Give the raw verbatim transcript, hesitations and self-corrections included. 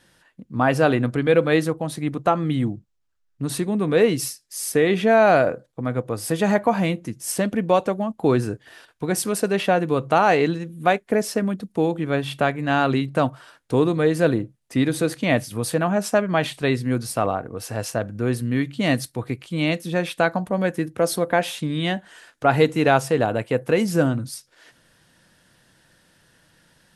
Mas ali, no primeiro mês eu consegui botar mil. No segundo mês, seja, como é que eu posso? Seja recorrente, sempre bota alguma coisa. Porque se você deixar de botar, ele vai crescer muito pouco e vai estagnar ali. Então, todo mês ali, tira os seus quinhentos. Você não recebe mais três mil de salário, você recebe dois mil e quinhentos, porque quinhentos já está comprometido para sua caixinha para retirar, sei lá, daqui a três anos.